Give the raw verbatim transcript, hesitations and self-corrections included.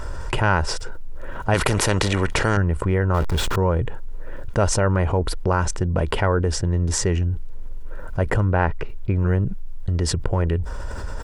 Cast, I have consented to return if we are not destroyed. Thus are my hopes blasted by cowardice and indecision. I come back ignorant and disappointed.